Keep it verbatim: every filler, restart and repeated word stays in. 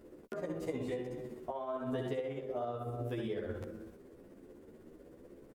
contingent on the day of the year.